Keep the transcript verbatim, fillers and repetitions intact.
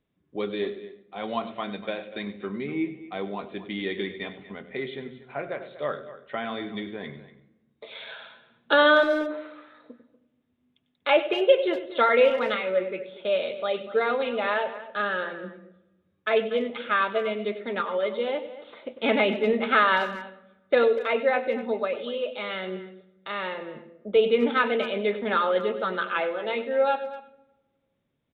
Was it, I want to find the best thing for me? I want to be a good example for my patients. How did that start, trying all these new things? Um, I think it just started when I was a kid. Like growing up, um, I didn't have an endocrinologist, and I didn't have, so I grew up in Hawaii, and um, they didn't have an endocrinologist on the island I grew up